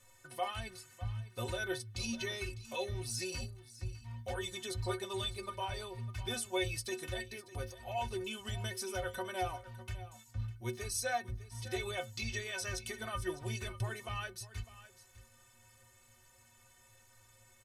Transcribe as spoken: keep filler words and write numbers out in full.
Vibes, the letters D J O Z. Or you can just click on the link in the bio. This way you stay connected with all the new remixes that are coming out. With this said, today we have D J S S kicking off your weekend party vibes.